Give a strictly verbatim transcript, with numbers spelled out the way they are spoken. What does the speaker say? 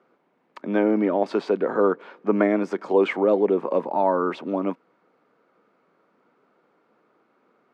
And Naomi also said to her, the man is a close relative of ours, one of